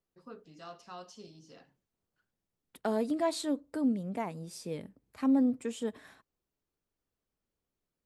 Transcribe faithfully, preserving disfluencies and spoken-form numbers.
会比较挑剔一些。呃，应该是更敏感一些。他们就是